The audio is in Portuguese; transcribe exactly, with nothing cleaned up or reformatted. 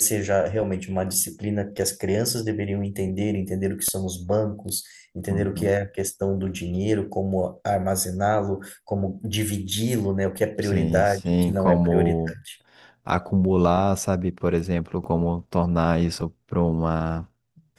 seja realmente uma disciplina que as crianças deveriam entender, entender o que são os bancos, entender o que Uhum. é a questão do dinheiro, como armazená-lo, como dividi-lo, né? O que é Sim, prioridade, o que sim, não é como prioridade. acumular, sabe? Por exemplo, como tornar isso para uma